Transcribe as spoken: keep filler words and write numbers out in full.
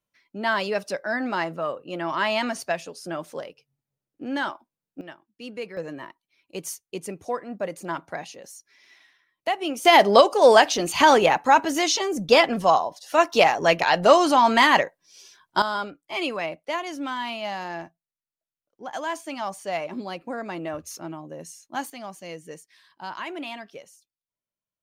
Nah, you have to earn my vote. You know, I am a special snowflake. No, no, be bigger than that. It's it's important, but it's not precious. That being said, local elections, hell yeah. Propositions, get involved. Fuck yeah. Like uh, those all matter. Um, anyway, that is my uh, l- last thing I'll say. I'm like, where are my notes on all this? Last thing I'll say is this. Uh, I'm an anarchist.